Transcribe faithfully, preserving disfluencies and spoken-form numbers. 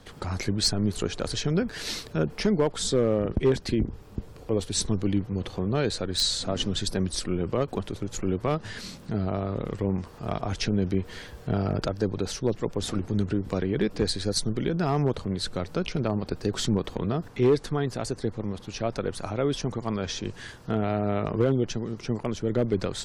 განათლების სამინისტროში და ასე შემდეგ. ჩვენ გვაქვს ერთი ყველასთვის ცნობილი მოთხოვნა, ეს არის საარჩევნო სისტემის ცვლილება, კონსტიტუციის ცვლილება, რომ არჩევნები ტარდებოდა სრულად პროპორციული ბუნებრივი ბარიერით, ეს ისაც ცნობილია და ამ მოთხოვნის გარდა ჩვენ დავამატეთ ექვსი მოთხოვნა. ერთმანეთს ასეთ რეფორმას თუ ჩაატარებს, არავის ჩვენ ქვეყანაში, ვერანაირ ჩვენ ქვეყანაში ვერ გაბედავს